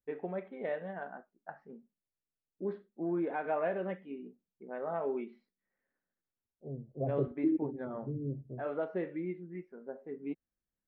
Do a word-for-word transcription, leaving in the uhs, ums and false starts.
ver como é que é, né? Assim, os, o, a galera, né, que, que vai lá, os, Hum, o não é os bispos, não. acertivo, É isso. os arcebispos, isso, os arcebispos.